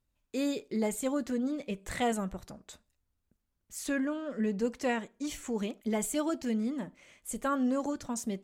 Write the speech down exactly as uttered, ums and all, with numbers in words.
Et la sérotonine est très importante. Selon le docteur Yves Fourré, la sérotonine, c'est un neurotransmetteur